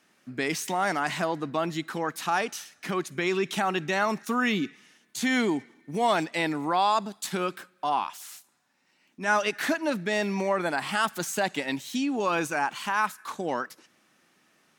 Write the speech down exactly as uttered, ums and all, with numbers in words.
Baseline, I held the bungee cord tight. Coach Bailey counted down three, two, one, and Rob took off. Now, it couldn't have been more than a half a second, and he was at half court.